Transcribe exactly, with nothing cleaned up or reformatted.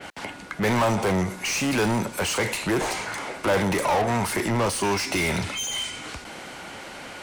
Wenn man beim Schielen erschreckt wird, bleiben die Augen für immer so stehen.